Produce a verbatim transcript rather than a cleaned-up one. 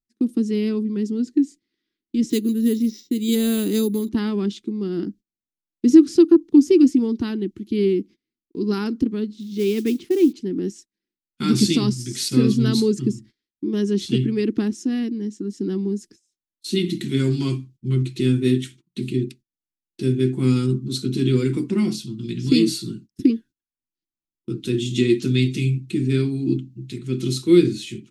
que eu vou fazer é ouvir mais músicas. E o segundo exercício seria eu montar, eu acho que uma... Ver se eu só consigo, assim, montar, né? Porque o lado do trabalho de D J é bem diferente, né? Mas ah, do que sim, só do que selecionar músicas. músicas. Mas acho sim. que o primeiro passo é, né? Selecionar músicas. Sim, tem que ver uma, uma que tem a ver, tipo, tem que ter a ver com a música anterior e com a próxima, no mínimo sim. isso, né? Sim. Quanto é D J também tem que ver o, tem que ver outras coisas, tipo,